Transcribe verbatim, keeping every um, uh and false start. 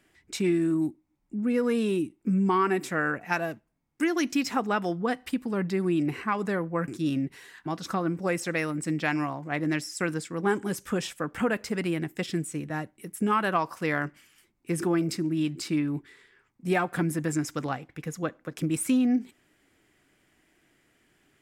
to really monitor at a really detailed level what people are doing, how they're working. I'll just call it employee surveillance in general, right? And there's sort of this relentless push for productivity and efficiency that it's not at all clear is going to lead to the outcomes a business would like. Because what, what can be seen